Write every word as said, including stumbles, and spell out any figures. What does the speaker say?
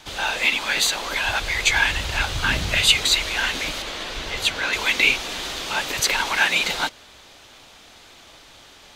Uh, anyway, so we're gonna up here trying it out. I, as you can see behind me, it's really windy, but that's kind of what I need.